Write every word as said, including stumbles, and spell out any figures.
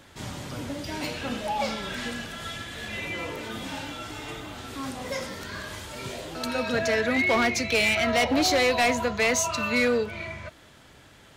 हम लोग hotel room पहुंच चुके हैं and let me show you guys the best view.